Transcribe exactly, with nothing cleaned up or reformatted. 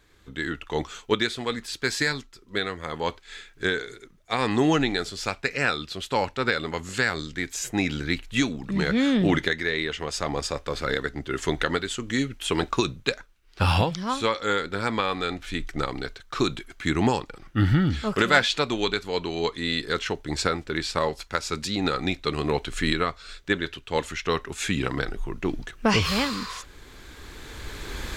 Det utgång. Och det som var lite speciellt med de här var att eh, anordningen som satte eld, som startade elden, var väldigt snillrikt gjord med mm. olika grejer som var sammansatta. Så här, jag vet inte hur det funkar, men det såg ut som en kudde. Jaha. Så eh, den här mannen fick namnet kuddpyromanen. Mm-hmm. Okay. Och det värsta dådet var då i ett shoppingcenter i South Pasadena nittonhundraåttiofyra. Det blev totalt förstört och fyra människor dog. Vad hemskt.